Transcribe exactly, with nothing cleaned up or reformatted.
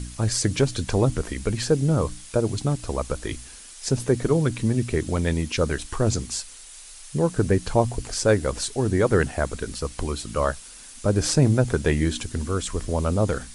I suggested telepathy, but he said no, that it was not telepathy, since they could only communicate when in each other's presence. Nor could they talk with the Sagoths or the other inhabitants of Pellucidar by the same method they used to converse with one another.